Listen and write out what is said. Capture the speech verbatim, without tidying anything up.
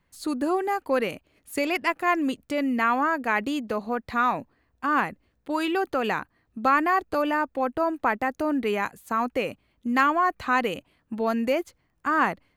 ᱥᱩᱫᱷᱟᱹᱣᱱᱟ ᱠᱚᱨᱮ ᱥᱮᱞᱮᱫ ᱟᱠᱟᱱ ᱢᱤᱫᱴᱟᱝ ᱱᱟᱣᱟ ᱜᱟᱹᱰᱤ ᱫᱚᱦᱚ ᱴᱷᱟᱶ ᱟᱨ ᱯᱳᱭᱞᱳ ᱛᱚᱞᱟ, ᱵᱟᱱᱟᱨ ᱛᱚᱞᱟ ᱯᱚᱴᱚᱢ ᱯᱟᱴᱟᱛᱚᱱ ᱨᱮᱭᱟᱜ ᱥᱟᱣᱛᱮ ᱱᱟᱣᱟ ᱛᱷᱟᱨ ᱮ ᱵᱚᱱᱫᱮᱡ ᱟᱨ